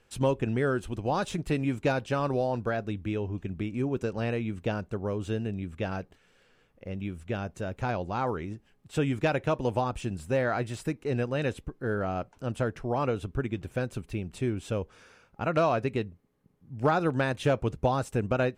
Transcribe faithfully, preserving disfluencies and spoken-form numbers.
smoke and mirrors. With Washington, you've got John Wall and Bradley Beal who can beat you. With Atlanta, you've got DeRozan and you've got and you've got uh, Kyle Lowry. So you've got a couple of options there. I just think in Atlanta's, or uh, I'm sorry, Toronto's a pretty good defensive team too. So I don't know. I think it'd rather match up with Boston, but I,